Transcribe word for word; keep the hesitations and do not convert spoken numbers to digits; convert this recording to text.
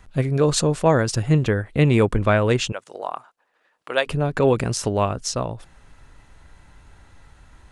I can go so far as to hinder any open violation of the law, but I cannot go against the law itself.